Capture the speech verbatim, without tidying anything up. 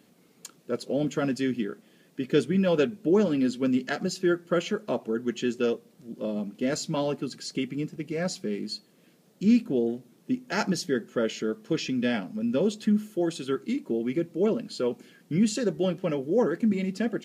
That's all I'm trying to do here. Because we know that boiling is when the atmospheric pressure upward, which is the um, gas molecules escaping into the gas phase, equal the atmospheric pressure pushing down. When those two forces are equal, we get boiling. So when you say the boiling point of water, it can be any temperature.